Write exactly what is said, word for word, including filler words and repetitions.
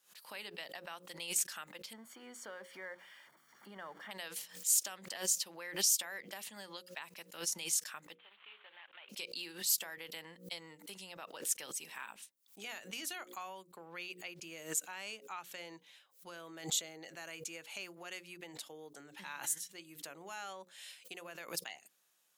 quite a bit about the N A C E competencies. So if you're, you know, kind of stumped as to where to start, definitely look back at those N A C E competencies, and that might get you started in, in thinking about what skills you have. Yeah, these are all great ideas. I often will mention that idea of, hey, what have you been told in the past mm-hmm. that you've done well, you know, whether it was by